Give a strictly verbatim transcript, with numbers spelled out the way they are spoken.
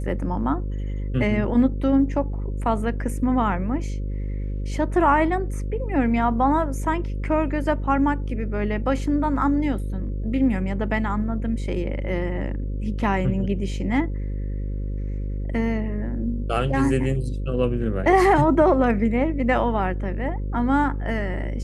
izledim ama. Hı hı. Ee, unuttuğum çok fazla kısmı varmış. Shutter Island bilmiyorum ya, bana sanki kör göze parmak gibi, böyle başından anlıyorsun. Bilmiyorum, ya da ben anladım şeyi, e, hikayenin gidişini. E, Daha önce yani izlediğiniz için olabilir belki. O da olabilir. Bir de o var tabii. Ama e,